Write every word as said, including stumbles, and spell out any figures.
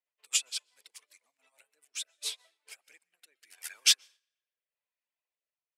Το σας με το προτινόμενο ραντεβού σας θα πρέπει να το επιβεβαιώσετε.